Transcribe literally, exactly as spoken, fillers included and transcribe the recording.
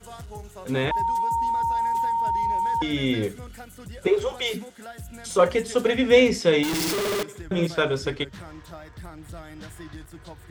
né? E tem zumbi, só que é de sobrevivência e sabe essa aqui.